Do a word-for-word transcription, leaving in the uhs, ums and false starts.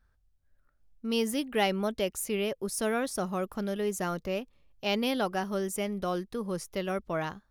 magic গ্ৰাম্য টেক্সিৰে ওচৰৰ চহৰখনলৈ যাওঁতে এনে লগা হল যেন দলটো হোষ্টেলৰ পৰা